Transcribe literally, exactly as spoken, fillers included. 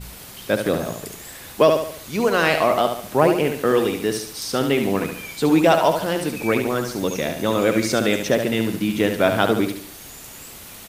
That's real healthy. Well, you and I are up bright and early this Sunday morning, so we got all kinds of great lines to look at. Y'all know every Sunday I'm checking in with D Js about how the week's